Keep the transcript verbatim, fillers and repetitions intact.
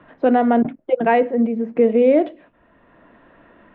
sondern man tut den Reis in dieses Gerät